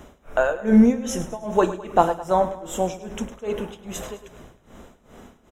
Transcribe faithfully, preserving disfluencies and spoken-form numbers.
Euh, le mieux, c'est de ne pas envoyer, par exemple, son jeu tout prêt, tout illustré, tout